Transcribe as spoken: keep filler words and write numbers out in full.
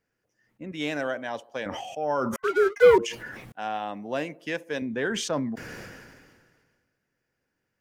Indiana right now is playing hard for their coach. Um, Lane Kiffin, there's some